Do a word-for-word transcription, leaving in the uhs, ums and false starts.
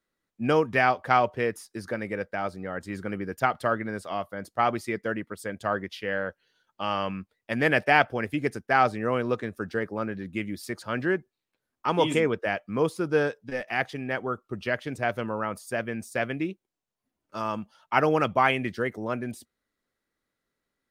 no doubt Kyle Pitts is going to get a thousand yards. He's going to be the top target in this offense, probably see a thirty percent target share. Um, and then at that point, if he gets a thousand, you're only looking for Drake London to give you six hundred. I'm okay Easy. with that. Most of the, the Action Network projections have him around seven seventy. Um, I don't want to buy into Drake London's